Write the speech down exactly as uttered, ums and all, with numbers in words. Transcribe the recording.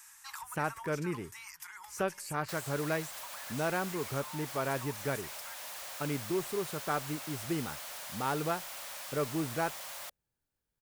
सातकर्णीले शक शासकहरूलाई नराम्रो घतले पराजित गरे अनि दोस्रो शताब्दी इस्वीमा मालवा र गुजरात